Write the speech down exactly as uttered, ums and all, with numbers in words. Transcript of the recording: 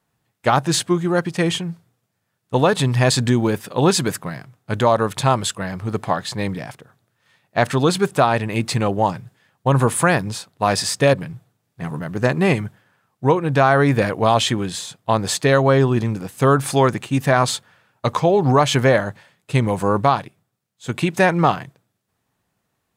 got this spooky reputation? The legend has to do with Elizabeth Graham, a daughter of Thomas Graham, who the park's named after. After Elizabeth died in eighteen oh one, one of her friends, Liza Stedman, now remember that name, wrote in a diary that while she was on the stairway leading to the third floor of the Keith house, a cold rush of air came over her body. So keep that in mind.